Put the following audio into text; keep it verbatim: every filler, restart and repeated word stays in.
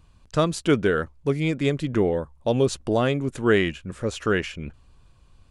Tom stood there, looking at the empty door, almost blind with rage and frustration.